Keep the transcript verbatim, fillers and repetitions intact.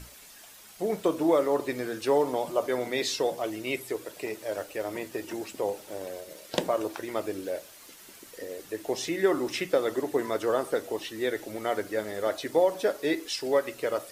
Punto due all'ordine del giorno l'abbiamo messo all'inizio perché era chiaramente giusto eh, farlo prima del, eh, del Consiglio, l'uscita dal gruppo di maggioranza del consigliere comunale Diana Iraci Borgia e sua dichiarazione.